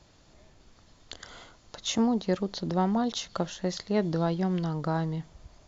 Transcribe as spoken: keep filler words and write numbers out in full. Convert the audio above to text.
почему дерутся два мальчика в шесть лет вдвоем ногами